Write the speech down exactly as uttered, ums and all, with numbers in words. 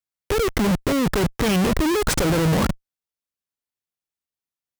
It would be a good thing if we mixed a little more.